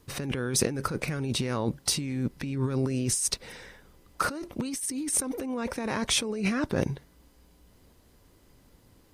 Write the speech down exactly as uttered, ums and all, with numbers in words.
offenders in the Cook County Jail to be released. Could we see something like that actually happen?